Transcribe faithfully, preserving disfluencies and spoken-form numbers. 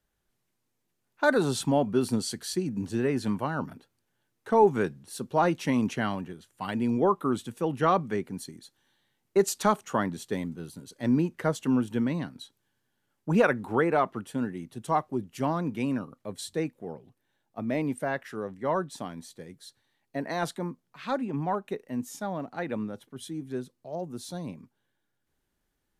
How does a small business succeed in today's environment? COVID, supply chain challenges, finding workers to fill job vacancies. It's tough trying to stay in business and meet customers' demands. We had a great opportunity to talk with John Gaynor of Steak World, a manufacturer of yard sign steaks, and ask him, how do you market and sell an item that's perceived as all the same?